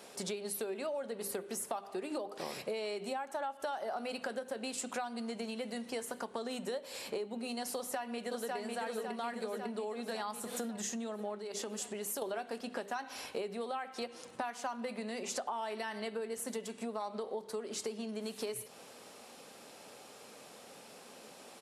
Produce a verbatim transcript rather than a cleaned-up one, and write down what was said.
söylüyor. Orada bir sürpriz faktörü yok. Ee, diğer tarafta Amerika'da tabii Şükran Günü nedeniyle dün piyasa kapalıydı. Ee, bugün yine sosyal medyada sosyal da benzer yorumlar gördüm. Doğruyu da yansıttığını düşünüyorum orada yaşamış birisi olarak. Hakikaten e, diyorlar ki Perşembe günü işte ailenle böyle sıcacık yuvanda otur, işte hindini kes,